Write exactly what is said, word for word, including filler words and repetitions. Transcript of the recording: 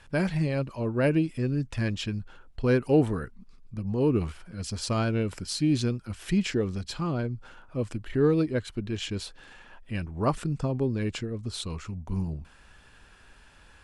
that hand already in intention played over it, the motive as a sign of the season, a feature of the time, of the purely expeditious and rough-and-tumble nature of the social boom.